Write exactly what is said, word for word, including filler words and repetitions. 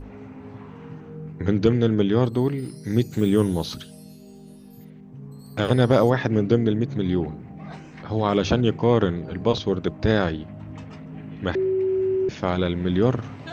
من ضمن المليار دول مية مليون مصري. انا بقى واحد من ضمن المية مليون. هو علشان يقارن الباسورد بتاعي محتاج على المليار